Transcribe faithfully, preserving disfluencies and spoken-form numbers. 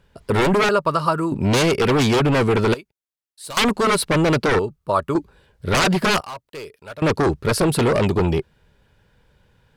రెండు వేల పదహారు మే ఇరవై ఏడున విడుదలై సానుకూల స్పందనతో పాటు రాధికా ఆప్టే నటనకు ప్రశంసలు అందుకుంది.